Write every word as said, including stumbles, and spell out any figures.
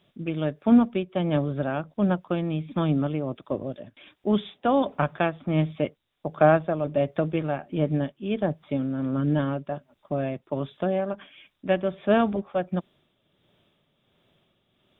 Bilo je puno pitanja u zraku na koje nismo imali odgovore. Uz to, a kasnije se pokazalo da je to bila jedna iracionalna nada koja je postojala, da do sveobuhvatnog